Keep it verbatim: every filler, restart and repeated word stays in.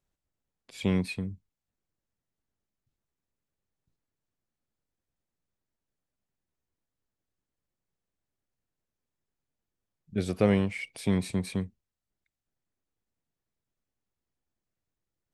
Sim, sim. Exatamente. Sim, sim, sim.